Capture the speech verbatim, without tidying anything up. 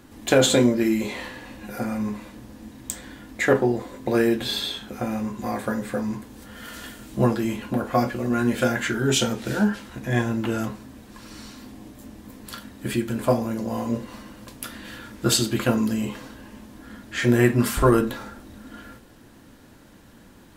testing the um, triple blade um, offering from one of the more popular manufacturers out there, and uh, if you've been following along, this has become the Schadenfreude